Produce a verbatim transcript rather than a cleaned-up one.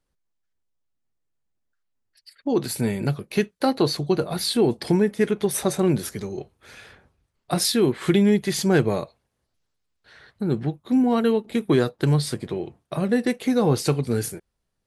そうですね。なんか蹴った後そこで足を止めてると刺さるんですけど、足を振り抜いてしまえば、なので僕もあれは結構やってましたけど、あれで怪我はしたことないですね。